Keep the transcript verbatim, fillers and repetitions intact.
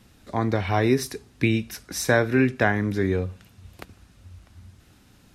On the highest peaks several times a year.